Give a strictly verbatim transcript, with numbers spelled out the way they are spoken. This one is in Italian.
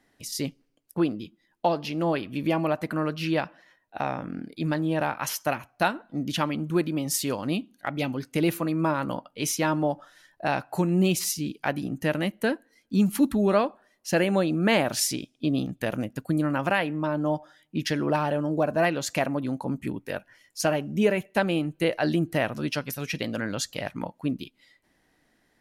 Quindi oggi noi viviamo la tecnologia um, in maniera astratta, diciamo in due dimensioni, abbiamo il telefono in mano e siamo uh, connessi ad internet. In futuro saremo immersi in internet, quindi non avrai in mano il cellulare o non guarderai lo schermo di un computer, sarai direttamente all'interno di ciò che sta succedendo nello schermo. Quindi